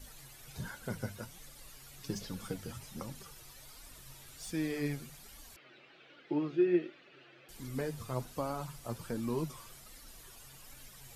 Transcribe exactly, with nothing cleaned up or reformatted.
Question très pertinente. C'est oser mettre un pas après l'autre